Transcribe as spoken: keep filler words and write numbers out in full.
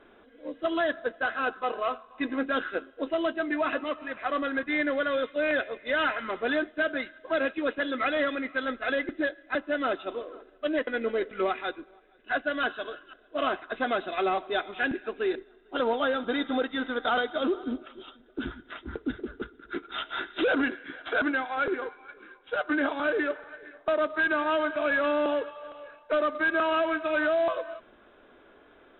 وصليت في الساحات برا، كنت متأخر، وصلى جنبي واحد مصري بحرم المدينة ولو يصيح يا عمه فلينتبه، مرهجي وسلم عليه ومني سلمت عليه قلت عسى ما شر، ظنيت انه ما يكله احد، عسى ما شر وراك عسى ما شر على هالصياح، وش عندك تصيح؟ قال والله يوم دريت ورجلي التفت علي قال سيبني سيبني عيط سيبني عيط يا ربنا عاوز عياط يا ربنا عاوز عياط.